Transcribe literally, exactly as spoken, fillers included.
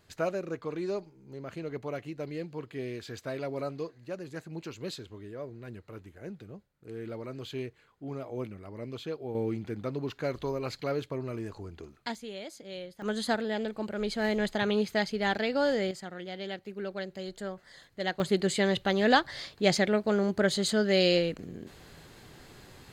Está de recorrido, me imagino que por aquí también, porque se está elaborando ya desde hace muchos meses, porque lleva un año prácticamente, ¿no? Eh, elaborándose una, o bueno, elaborándose o intentando buscar todas las claves para una ley de juventud. Así es, eh, estamos desarrollando el compromiso de nuestra ministra Sira Rego de desarrollar el artículo cuarenta y ocho de la Constitución española y hacerlo con un proceso de